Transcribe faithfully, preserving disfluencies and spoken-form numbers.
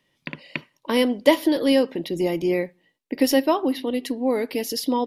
I am definitely open to the idea, because I've always wanted to work as a small